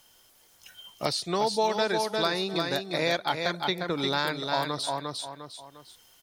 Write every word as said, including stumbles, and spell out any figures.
A snowboarder is flying in the air attempting to land on a